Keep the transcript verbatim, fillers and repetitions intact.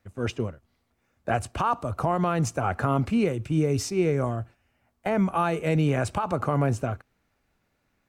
your first order. That's Papa Carmines dot com, P A P A C A R M I N E S, Papa Carmines dot com.